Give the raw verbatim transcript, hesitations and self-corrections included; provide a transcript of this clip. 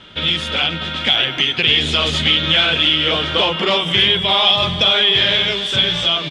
Ministrant, kaj bi drezal svinjarijo, dobro veva, da je vse za